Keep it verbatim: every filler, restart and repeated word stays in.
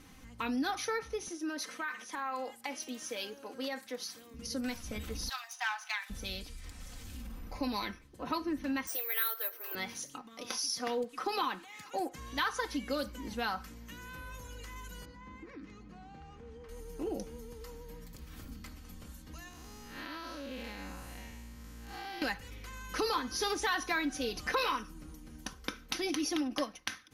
I'm not sure if this is the most cracked out S B C, but we have just submitted the Summer Stars Guaranteed. Come on. We're hoping for Messi and Ronaldo from this. Oh, it's so... Come on. Oh, that's actually good as well. Hmm. Ooh. Anyway, come on. Summer Stars Guaranteed. Come on. Please be someone good.